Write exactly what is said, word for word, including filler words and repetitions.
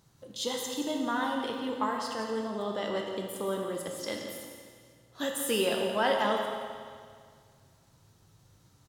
Just keep in mind if you are struggling a little bit with insulin resistance. Let's see, what else?